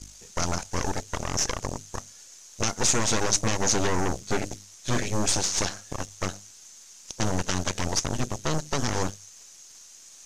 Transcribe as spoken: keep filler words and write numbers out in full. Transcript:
pitää lähteä yrittämään sieltä, mutta mä pysyn sellaista neuvosien joulun syrjyisessä, että on mitään tekemistä, niin hypätään nyt tähän